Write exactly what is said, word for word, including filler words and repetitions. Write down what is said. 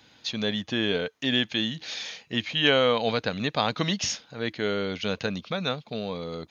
nationalités euh, et les pays. Et puis, euh, on va terminer par un comics avec euh, Jonathan Hickman, hein, qu'on euh,